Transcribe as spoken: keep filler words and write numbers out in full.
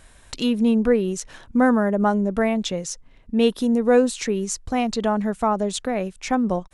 The evening breeze murmured among the branches, making the rose trees planted on her father's grave tremble.